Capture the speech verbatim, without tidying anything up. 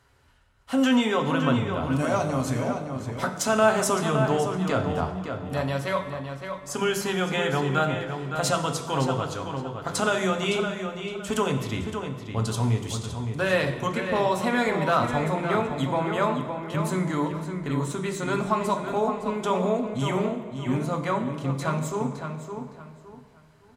한준희 위원 오랜만입니다. 네, 안녕하세요. 안녕하세요. 박찬하 해설위원도 함께합니다. 네, 안녕하세요. 네, 안녕하세요. 스물세 명의 명단 다시 한번 짚고 넘어가죠. 박찬하 위원이 최종 엔트리 먼저 정리해 주시죠. 네, 골키퍼 세 명입니다. 정성용, 이범명, 김승규, 그리고 수비수는 황석호, 홍정호, 이용, 윤석영, 김창수,